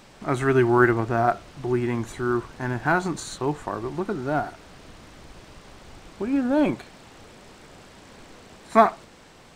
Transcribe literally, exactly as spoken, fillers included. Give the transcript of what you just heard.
I was really worried about that bleeding through, and it hasn't so far, but look at that. What do you think? It's not